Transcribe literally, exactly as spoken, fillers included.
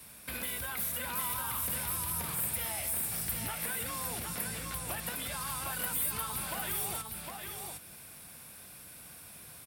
Здесь, на краю, в этом яростном бою.